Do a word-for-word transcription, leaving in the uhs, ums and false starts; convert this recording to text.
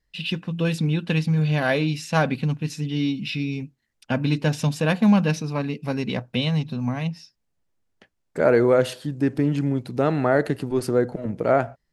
de tipo dois mil, três mil reais, sabe? Que não precisa de, de habilitação. Será que uma dessas vale- valeria a pena e tudo mais? Cara, eu acho que depende muito da marca que você vai comprar.